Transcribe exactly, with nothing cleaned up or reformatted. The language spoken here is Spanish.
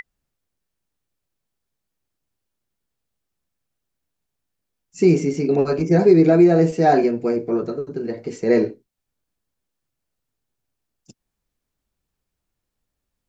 Sí, sí, sí, como que quisieras vivir la vida de ese alguien, pues, y por lo tanto tendrías que ser él.